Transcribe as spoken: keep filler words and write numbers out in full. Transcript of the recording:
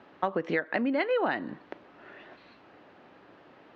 with your, I mean, anyone.